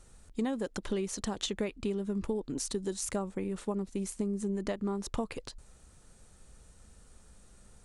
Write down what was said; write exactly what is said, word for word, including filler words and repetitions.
You know that the police attach a great deal of importance to the discovery of one of these things in the dead man's pocket.